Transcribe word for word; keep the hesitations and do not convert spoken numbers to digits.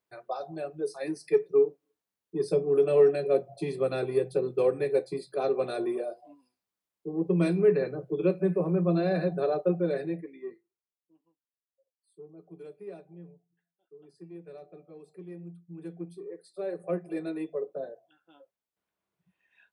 बाद में हमने साइंस के थ्रू ये सब उड़ना उड़ने का चीज बना लिया, चल दौड़ने का चीज कार बना लिया, तो वो तो मैनमेड है ना। कुदरत ने तो हमें बनाया है धरातल पे रहने के लिए। तो मैं कुदरती आदमी हूँ, तो इसीलिए धरातल पे, उसके लिए मुझे कुछ एक्स्ट्रा एफर्ट लेना नहीं पड़ता है।